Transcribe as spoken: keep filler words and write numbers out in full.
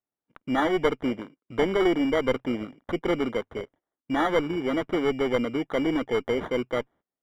ನಾವು ಬರ್ತೀವಿ, ಬೆಂಗಳೂರಿಂದ ಬರ್ತೀವಿ ಚಿತ್ರದುರ್ಗಕ್ಕೆ. ನಾವಲ್ಲಿ ಒನಕೆ ಓಬವ್ವನದು ಕಲ್ಲಿನ ಕೋಟೆ ಸ್ವಲ್ಪ